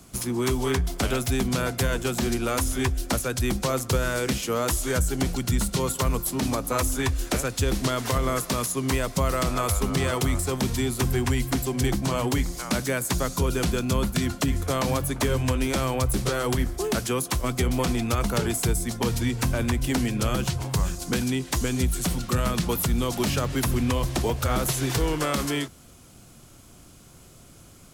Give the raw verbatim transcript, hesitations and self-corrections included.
See way way, I just did my guy, just very last way. As I did pass by, I reach your ass way. I say me could discuss one or two matters. As I check my balance now, so me a para now, so me a week, seven days of a week, we to make my week. I guess if I call them, they're not the pick. I want to get money, I want to buy a whip. I just want to get money now, carry sexy body and Nicki Minaj. Many, many things for grand, but you know go sharp if we know what I see. Oh my amigo.